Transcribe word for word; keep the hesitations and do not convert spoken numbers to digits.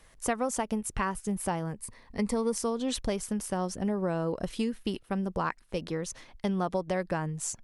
Several seconds passed in silence, until the soldiers placed themselves in a row a few feet from the black figures and leveled their guns.